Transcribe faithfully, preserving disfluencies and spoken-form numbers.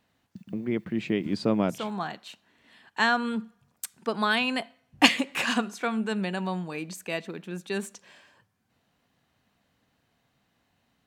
We appreciate you so much. So much. Um, but mine comes from the minimum wage sketch, which was just